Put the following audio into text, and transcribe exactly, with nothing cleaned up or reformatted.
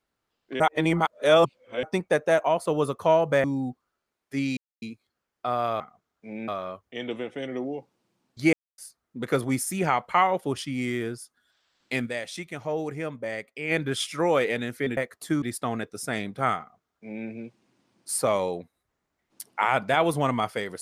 I think that that also was a callback to the uh, uh, end of Infinity War. Yes, because we see how powerful she is, and that she can hold him back and destroy an Infinity Stone at the same time. Mm-hmm. So, I that was one of my favorites.